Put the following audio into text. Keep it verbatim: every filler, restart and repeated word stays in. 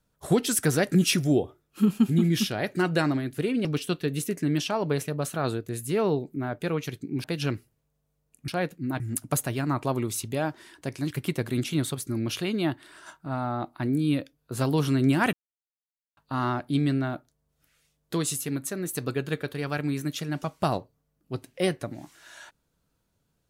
Хочет сказать ничего. Не мешает на данный момент времени. Бы что-то действительно мешало бы, если я бы сразу это сделал. В первую очередь, опять же, мешает постоянно отлавливать себя. Так или иначе, какие-то ограничения собственного мышления, они заложены не армией, а именно той системой ценностей, благодаря которой я в армию изначально попал. Вот этому.